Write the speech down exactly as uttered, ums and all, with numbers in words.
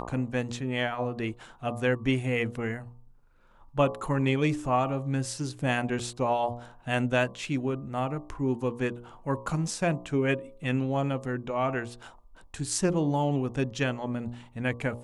conventionality of their behavior. But Cornélie thought of Missus van der Staal, and that she would not approve of it or consent to it in one of her daughters, to sit alone with a gentleman in a café